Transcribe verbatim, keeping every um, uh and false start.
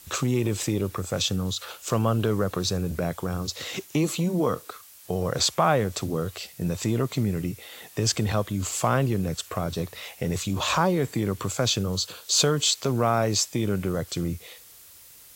creative theater professionals from underrepresented backgrounds. If you work or aspire to work in the theater community, this can help you find your next project. And if you hire theater professionals, search the Rise Theater Directory